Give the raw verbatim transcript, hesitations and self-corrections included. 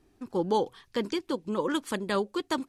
của Bộ cần tiếp tục nỗ lực phấn đấu quyết tâm